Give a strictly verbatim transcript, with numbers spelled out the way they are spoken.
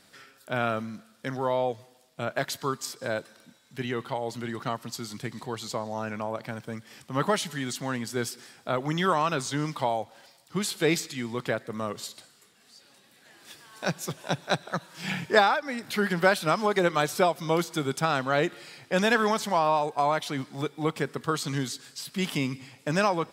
Um, and we're all uh, experts at video calls and video conferences and taking courses online and all that kind of thing. But my question for you this morning is this. Uh, when you're on a Zoom call, whose face do you look at the most? Yeah, I mean, true confession, I'm looking at myself most of the time, right? And then every once in a while, I'll, I'll actually look at the person who's speaking, and then I'll look